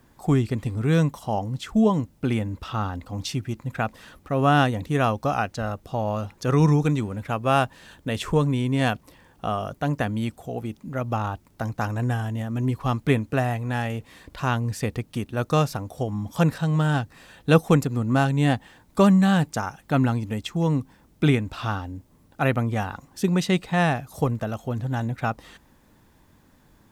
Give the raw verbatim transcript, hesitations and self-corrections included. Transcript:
คุยกันถึงเรื่องของช่วงเปลี่ยนผ่านของชีวิตนะครับเพราะว่าอย่างที่เราก็อาจจะพอจะรู้ๆกันอยู่นะครับว่าในช่วงนี้เนี่ยตั้งแต่มีโควิดระบาดต่างๆนานาเนี่ยมันมีความเปลี่ยนแปลงในทางเศรษฐกิจแล้วก็สังคมค่อนข้างมากแล้วคนจำนวนมากเนี่ยก็น่าจะกำลังอยู่ในช่วงเปลี่ยนผ่านอะไรบางอย่างซึ่งไม่ใช่แค่คนแต่ละคนเท่านั้นนะครับ